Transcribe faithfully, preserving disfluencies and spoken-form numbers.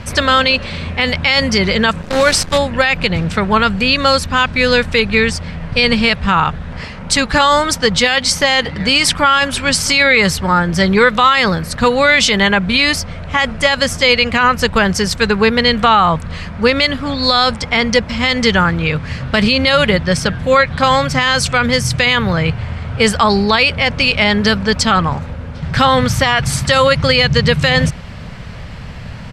testimony and ended in a forceful reckoning for one of the most popular figures in hip-hop. To Combs, the judge said these crimes were serious ones, and your violence, coercion, and abuse had devastating consequences for the women involved, women who loved and depended on you. But he noted the support Combs has from his family is a light at the end of the tunnel. Combs sat stoically at the defense